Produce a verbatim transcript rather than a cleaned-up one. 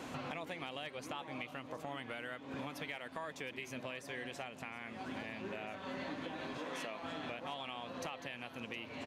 I don't think my leg was stopping me from performing better. Once we got our car to a decent place, we were just out of time, and uh, so. But all in all, top ten, nothing to beat.